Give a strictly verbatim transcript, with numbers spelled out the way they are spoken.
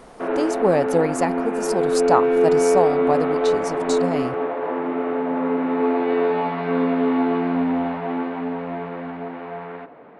These words are exactly the sort of stuff that is sold by the witches of today.